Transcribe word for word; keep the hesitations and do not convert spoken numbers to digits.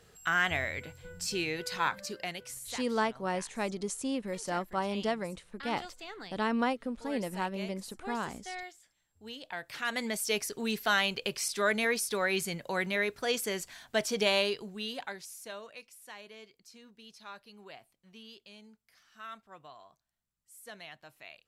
honored to talk to an exceptional She likewise guest. tried to deceive herself by James. endeavoring to forget that I might complain of having been surprised. We are common mystics. We find extraordinary stories in ordinary places, but today we are so excited to be talking with the incomparable Samantha Fay.